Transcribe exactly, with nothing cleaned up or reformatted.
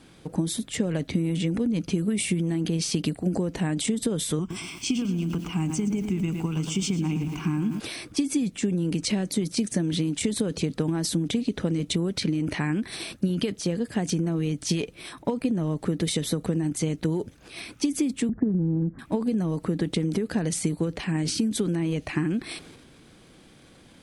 공수처라 퇴유진분의 대구슈난게 시기 공고탄 주조수 실험님부터 전대비배고라 주시나이탄 지지 주님기 차주 직점진 주소티 동아 송지기 톤의 지워틀린탄 니게 제가 가지나 외지 오기나와 구도셔서 권한 제도 지지 주군 오기나와 구도 점들 칼시고 타 신주나의 당